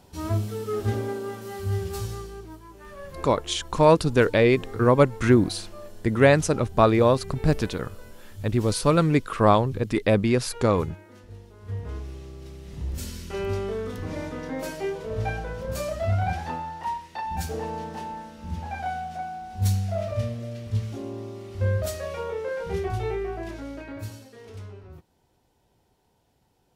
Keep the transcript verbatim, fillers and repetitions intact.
Koch called to their aid Robert Bruce, the grandson of Balliol's competitor, and he was solemnly crowned at the Abbey of Scone.